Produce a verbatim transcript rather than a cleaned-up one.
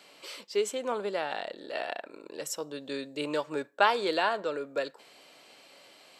J'ai essayé d'enlever la la, mmh, la sorte de de d'énorme paille là, dans le balcon.